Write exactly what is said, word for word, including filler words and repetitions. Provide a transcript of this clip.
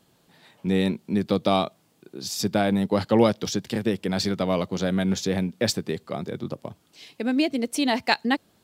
niin, niin tota, sitä ei niinku ehkä luettu sit kritiikkinä sillä tavalla, kun se ei mennyt siihen estetiikkaan tietyllä tapaa. Ja mä mietin, että siinä ehkä nä-